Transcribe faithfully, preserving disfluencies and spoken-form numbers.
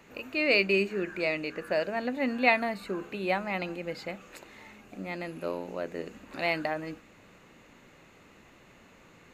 എനിക്ക് പേടിയായി ഷൂട്ട് ചെയ്യാൻ വേണ്ടിയിട്ട്. സാറ് നല്ല ഫ്രണ്ട്ലിയാണ്, ഷൂട്ട് ചെയ്യാൻ വേണമെങ്കിൽ. പക്ഷേ ഞാനെന്തോ അത് വേണ്ടാന്ന്